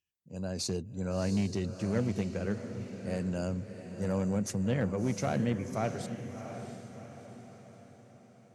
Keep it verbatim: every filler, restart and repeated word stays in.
And I said, you know, I need to do everything better, and um, you know, and went from there. But we tried maybe five or six